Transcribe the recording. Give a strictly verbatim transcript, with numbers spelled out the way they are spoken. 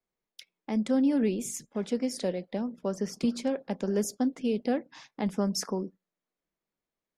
Antonio Reis, Portuguese director, was his teacher at the Lisbon Theatre and Film School.